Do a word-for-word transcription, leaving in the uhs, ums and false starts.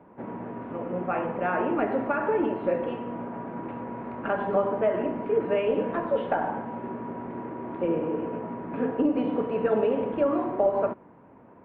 não, não vai entrar aí, mas o fato é isso, é que as nossas elites se veem assustadas. É, indiscutivelmente que eu não posso